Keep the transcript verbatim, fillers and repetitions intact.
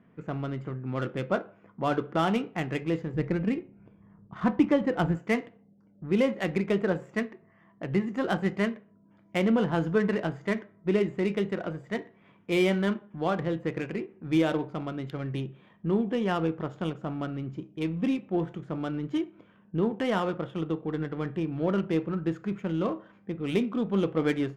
సంబంధించినటువంటి model paper. వాడు planning and regulation secretary, horticulture assistant, village agriculture assistant, digital assistant, Animal husbandry assistant, village sericulture assistant, ANM, ward health secretary, విఆర్ఓకి సంబంధించినటువంటి నూట యాభై ప్రశ్నలకు సంబంధించి every పోస్టుకు సంబంధించి నూట యాభై ప్రశ్నలతో కూడినటువంటి మోడల్ పేపర్ను డిస్క్రిప్షన్లో మీకు లింక్ రూపంలో ప్రొవైడ్ చేస్తాను.